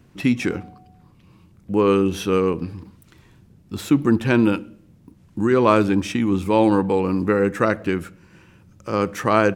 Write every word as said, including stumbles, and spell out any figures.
teacher was uh, the superintendent, realizing she was vulnerable and very attractive, uh, tried